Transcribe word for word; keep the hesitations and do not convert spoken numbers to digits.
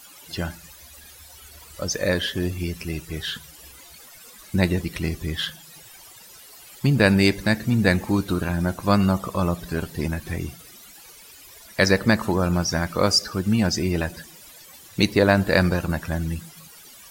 Ja. Az első hét lépés. Negyedik lépés. Minden népnek, minden kultúrának vannak alaptörténetei. Ezek megfogalmazzák azt, hogy mi az élet, mit jelent embernek lenni.